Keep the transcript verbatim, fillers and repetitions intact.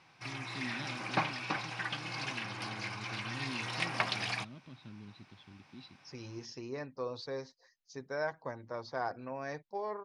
pasando una situación difícil. Sí, sí, entonces, si te das cuenta, o sea, no es por